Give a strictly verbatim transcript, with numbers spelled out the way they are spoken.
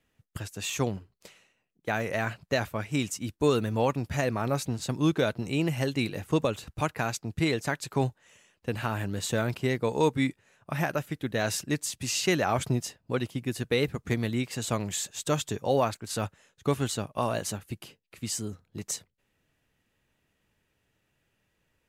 præstation. Jeg er derfor helt i båd med Morten Palm Andersen, som udgør den ene halvdel af fodboldpodcasten P L Taktiko. Den har han med Søren Kjærgaard Åby, og her der fik du deres lidt specielle afsnit, hvor de kiggede tilbage på Premier League-sæsonens største overraskelser, skuffelser og altså fik quizzet lidt.